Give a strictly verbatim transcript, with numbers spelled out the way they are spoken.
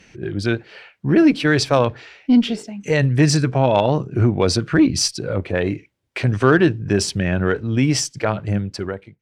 It was a really curious fellow. Interesting. And Vincent de Paul, who was a priest, okay, converted this man, or at least got him to recognize